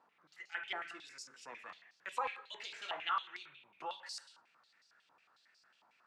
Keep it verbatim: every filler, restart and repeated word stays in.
I guarantee this is the same thing. It's like, okay, could I not read books